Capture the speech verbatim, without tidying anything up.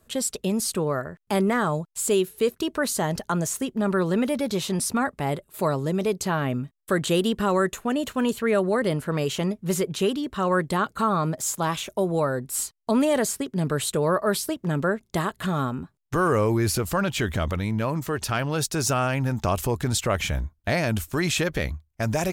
just in-store. And now, save fifty percent on the Sleep Number Limited Edition Smart Bed for a limited time. For J D Power twenty twenty-three award information, visit j d power dot com slash awards. Only at a Sleep Number store or sleep number dot com. Burrow is a furniture company known for timeless design and thoughtful construction, and free shipping, and that